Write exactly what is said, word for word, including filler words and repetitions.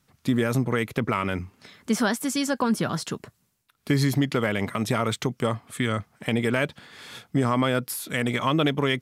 diversen Projekte planen. Das heißt, das ist ein Ganzjahresjob? Das ist mittlerweile ein Ganzjahresjob, ja, für einige Leute. Wir haben jetzt einige andere Projekte